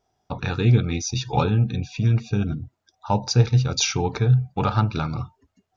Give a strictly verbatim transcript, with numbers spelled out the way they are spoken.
gab er regelmäßig Rollen in vielen Filmen, hauptsächlich als Schurke oder Handlanger.